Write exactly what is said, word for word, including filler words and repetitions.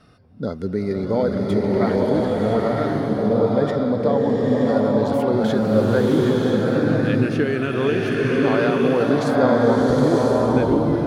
Nou, we zijn hier in Weiden natuurlijk prachtig goed. Mooi mensen om het touwen. En dan is de vleugel zitten dat bij hier. En dan zul je naar de list? Nou ja, een mooie list. Ja,